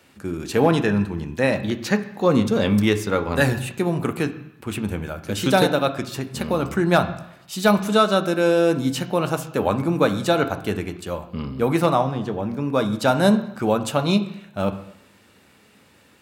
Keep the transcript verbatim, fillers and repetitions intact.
그 재원이 되는 돈인데 이게 채권이죠. 엠비에스라고 하는. 네, 쉽게 보면 그렇게 보시면 됩니다. 그러니까 시장에다가 그 채, 채권을 음. 풀면 시장 투자자들은 이 채권을 샀을 때 원금과 이자를 받게 되겠죠. 음. 여기서 나오는 이제 원금과 이자는 그 원천이 어,